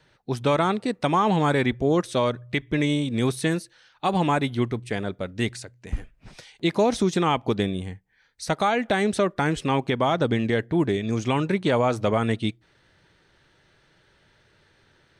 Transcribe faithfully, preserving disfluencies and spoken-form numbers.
उस दौरान के तमाम हमारे रिपोर्ट्स और टिप्पणी न्यूज़ सेंस अब हमारी यूट्यूब चैनल पर देख सकते हैं। एक और सूचना आपको देनी है, सकाल टाइम्स और टाइम्स नाउ के बाद अब इंडिया टुडे न्यूज़ लॉन्ड्री की आवाज़ दबाने की